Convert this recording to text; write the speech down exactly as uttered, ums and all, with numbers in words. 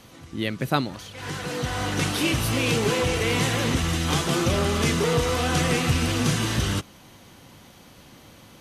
Y empezamos.